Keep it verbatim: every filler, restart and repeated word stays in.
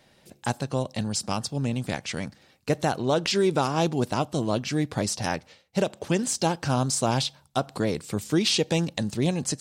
ethical, and responsible manufacturing. Get that luxury vibe without the luxury price tag. Hit up quince.com slash upgrade for free shipping and three sixty